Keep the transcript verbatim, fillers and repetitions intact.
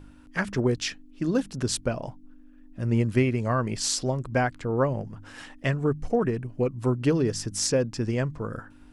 After which, he lifted the spell, and the invading army slunk back to Rome, and reported what Vergilius had said to the emperor.